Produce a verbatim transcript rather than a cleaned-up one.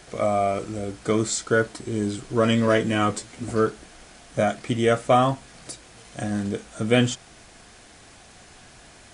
uh, the Ghost script is running right now to convert that P D F file, and eventually